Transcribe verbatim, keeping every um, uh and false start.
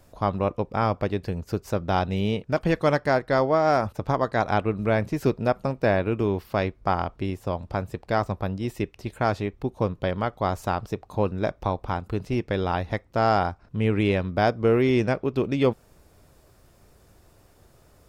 ความร้อนอบอ้าวไปจนถึงสุดสัปดาห์นี้นักพยากรณ์อากาศกล่าวว่าสภาพอากาศอาจรุนแรงที่สุดนับตั้งแต่ฤดูไฟป่าปี สองพันสิบเก้า สองพันยี่สิบ ที่ฆ่าชีวิตผู้คนไปมากกว่า สามสิบ คนและเผาผลาญพื้นที่ไปหลายเฮกตาร์มิเรียม แบดเบอรี่นักอุตุนิยม